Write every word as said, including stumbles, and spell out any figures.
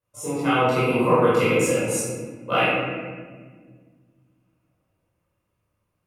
in town taking corporate ticket sales. Like,